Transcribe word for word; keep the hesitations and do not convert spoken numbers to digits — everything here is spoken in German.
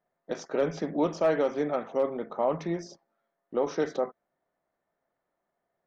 Es grenzt im Uhrzeigersinn an folgende Countys: Gloucester